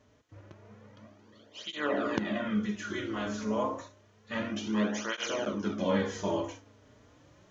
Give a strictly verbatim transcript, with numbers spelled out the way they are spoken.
Here I am between my flock and my treasure, the boy thought.